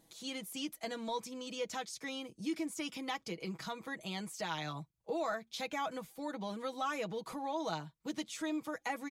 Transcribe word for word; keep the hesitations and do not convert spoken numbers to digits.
Heated seats and a multimedia touchscreen, you can stay connected in comfort and style. Or check out an affordable and reliable Corolla with a trim for every